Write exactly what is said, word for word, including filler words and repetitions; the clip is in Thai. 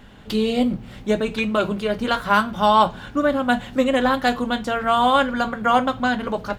กินอย่าไปกินบ่อยคุณกินอาทิตย์ละครั้งพอรู้ไหมทำไมไม่งั้นในร่างกายคุณมันจะร้อนเวลามันร้อนมากๆในระบบขับ